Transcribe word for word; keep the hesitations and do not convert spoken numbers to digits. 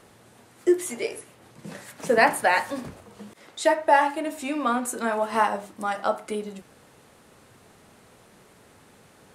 Oopsie daisy. So that's that. Check back in a few months and I will have my updated